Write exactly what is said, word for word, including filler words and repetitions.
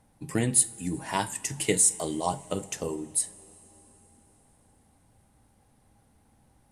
Prince, you have to kiss a lot of toads.